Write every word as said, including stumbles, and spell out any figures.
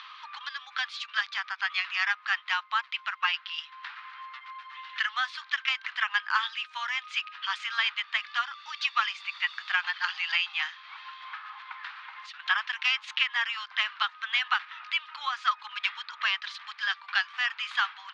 Hukum menemukan sejumlah catatan yang diharapkan dapat diperbaiki, termasuk terkait keterangan ahli forensik, hasil lie detektor, uji balistik, dan keterangan ahli lainnya. Sementara terkait skenario tembak-menembak, tim kuasa hukum menyebut upaya tersebut dilakukan Ferdi Sambo